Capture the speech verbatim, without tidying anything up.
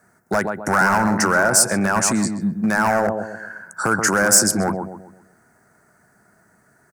like, like brown, brown dress, dress, and now, and now she's now her dress is more